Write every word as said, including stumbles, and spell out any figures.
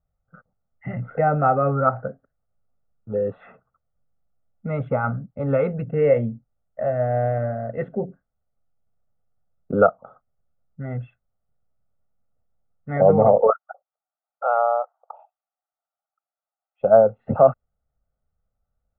جمع بقى براحتك. ماشي. ماشي يا عم، اللعيب بتاعي آه اسكو. لا. ماشي. والله هقول. آه. مش عارف. صح.